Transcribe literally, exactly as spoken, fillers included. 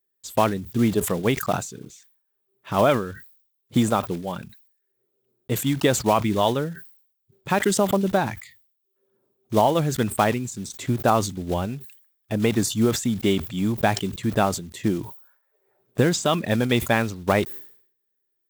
He's fought in three different weight classes. However, he's not the one. If you guessed Robbie Lawler, pat yourself on the back. Lawler has been fighting since two thousand one and made his U F C debut back in two thousand two. There's some M M A fans right